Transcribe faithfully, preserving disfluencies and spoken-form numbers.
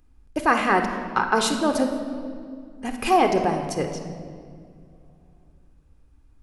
If I had, I, I should not have, have cared about it.